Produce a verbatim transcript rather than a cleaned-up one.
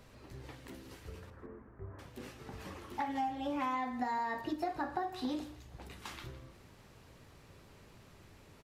And then we have the Pizza Pup-Up cheese.